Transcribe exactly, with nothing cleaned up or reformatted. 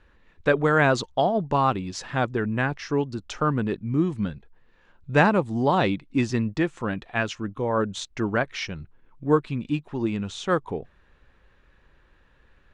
that whereas all bodies have their natural determinate movement, that of light is indifferent as regards direction, working equally in a circle.